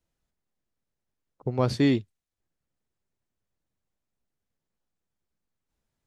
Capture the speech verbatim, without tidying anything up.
¿Cómo así?